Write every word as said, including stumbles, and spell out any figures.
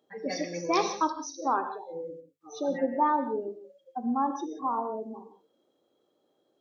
The success of this project showed the value of Monte Carlo math.